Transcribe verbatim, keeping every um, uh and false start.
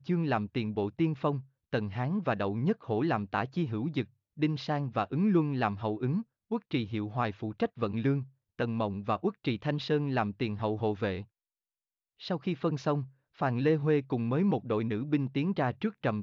Chương làm tiền bộ tiên phong, Tần Hán và Đậu Nhất Hổ làm tả chi hữu dực, Đinh Sang và Ứng Luân làm hậu ứng, Uất Trì Hiệu Hoài phụ trách vận lương, Tần Mộng và Uất Trì Thanh Sơn làm tiền hậu hộ vệ. Sau khi phân xong, Phàn Lê Huê cùng mới một đội nữ binh tiến ra trước Trầm